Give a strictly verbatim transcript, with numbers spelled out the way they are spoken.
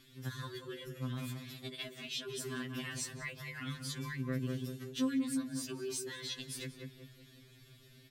Hollywood Improv, and every show's podcast right here on Storyworthy. Join us on the Story Smash Instagram.